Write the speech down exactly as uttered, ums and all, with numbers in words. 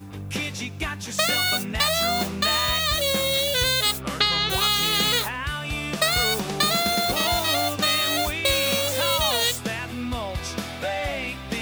Kid, you got yourself a natural knack. Learn from watching how you grow. Oh, then we toss that mulch. Bake